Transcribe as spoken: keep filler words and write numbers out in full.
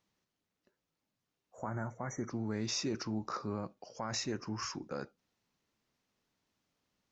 华南花蟹蛛为蟹蛛科花蟹蛛属的动物。